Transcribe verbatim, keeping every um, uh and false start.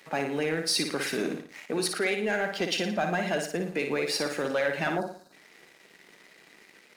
by Laird Superfood. It was created in our kitchen by my husband, big wave surfer Laird Hamilton.